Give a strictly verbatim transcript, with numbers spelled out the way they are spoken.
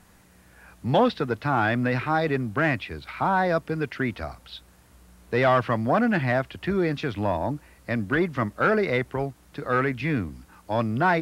Most of the time, they hide in branches high up in the treetops. They are from one and a half to two inches long and breed from early April to early June on night